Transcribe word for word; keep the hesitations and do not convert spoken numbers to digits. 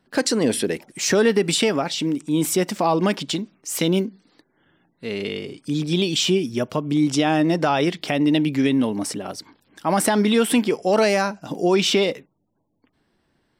kaçınıyor sürekli. Şöyle de bir şey var. Şimdi inisiyatif almak için senin e, ilgili işi yapabileceğine dair kendine bir güvenin olması lazım. Ama sen biliyorsun ki oraya, o işe